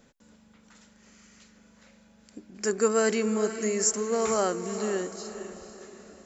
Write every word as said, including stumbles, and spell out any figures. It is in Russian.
да говори матные слова блядь